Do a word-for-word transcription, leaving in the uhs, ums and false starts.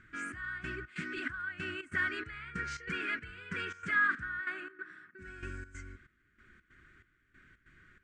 Seid die Häuser, die Menschen, hier bin ich daheim. Mit